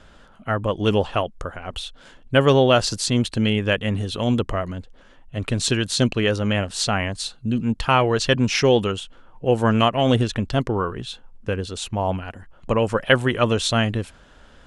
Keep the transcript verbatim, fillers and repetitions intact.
are but little help, perhaps. Nevertheless, it seems to me that in his own department, and considered simply as a man of science, Newton towers head and shoulders over not only his contemporaries, that is a small matter, but over every other scientific